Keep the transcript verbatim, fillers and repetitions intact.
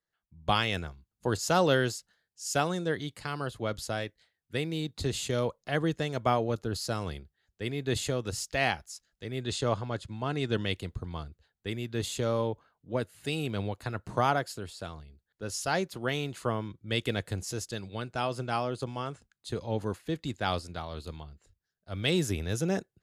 buying them. For sellers selling their e-commerce website, they need to show everything about what they're selling. They need to show the stats. They need to show how much money they're making per month. They need to show what theme and what kind of products they're selling. The sites range from making a consistent one thousand dollars a month to over fifty thousand dollars a month. Amazing, isn't it?